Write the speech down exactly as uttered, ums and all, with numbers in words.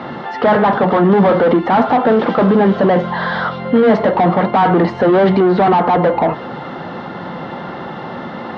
Chiar dacă voi nu vă doriți asta, pentru că, bineînțeles, nu este confortabil să ieși din zona ta de confort.